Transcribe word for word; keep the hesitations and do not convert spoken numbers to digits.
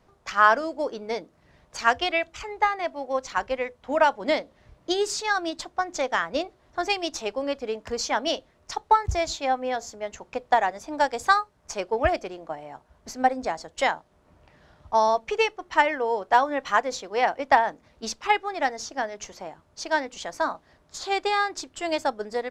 다루고 있는, 자기를 판단해보고 자기를 돌아보는 이 시험이 첫 번째가 아닌 선생님이 제공해드린 그 시험이 첫 번째 시험이었으면 좋겠다라는 생각에서 제공을 해드린 거예요. 무슨 말인지 아셨죠? 어, 피디에프 파일로 다운을 받으시고요. 일단 이십팔 분이라는 시간을 주세요. 시간을 주셔서 최대한 집중해서 문제를